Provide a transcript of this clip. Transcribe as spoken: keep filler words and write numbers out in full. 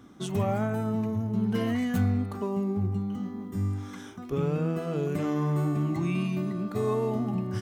Wild and cold, but on we go.